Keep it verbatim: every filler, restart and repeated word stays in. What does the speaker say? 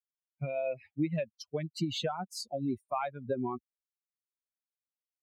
Uh, we had twenty shots, only five of them on